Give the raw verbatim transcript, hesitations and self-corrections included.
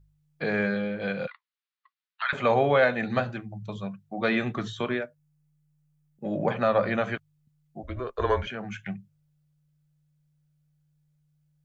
آه، عارف لو هو يعني المهدي المنتظر وجاي ينقذ سوريا و- واحنا رأينا فيه وكده، انا ما عنديش اي مشكلة.